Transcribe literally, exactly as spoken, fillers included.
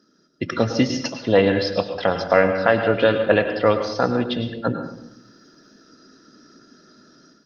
It consists of layers of transparent hydrogel electrodes sandwiching an